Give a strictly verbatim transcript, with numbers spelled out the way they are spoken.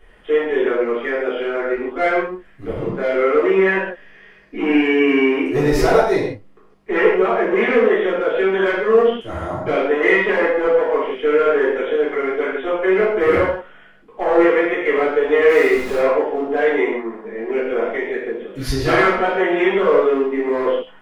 docente de la Universidad Nacional de Luján, la Facultad de Agronomía. Y, ¿Es de Zárate? Eh, no, vive en Exaltación de la Cruz, ajá, donde ella es el cuerpo concesional de estaciones experimentales sostenos, pero obviamente que va a tener el trabajo full time en, en nuestra agencia de extensión. ¿Y se llama? Ya lo está teniendo los últimos